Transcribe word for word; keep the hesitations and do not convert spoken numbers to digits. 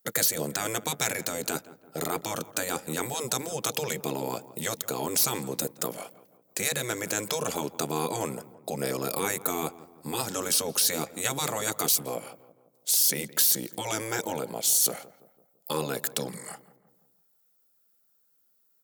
Käsi on täynnä paperitöitä, raportteja ja monta muuta tulipaloa, jotka on sammutettava. Tiedämme, miten turhauttavaa on, kun ei ole aikaa, mahdollisuuksia ja varoja kasvaa. Siksi olemme olemassa. Alektum.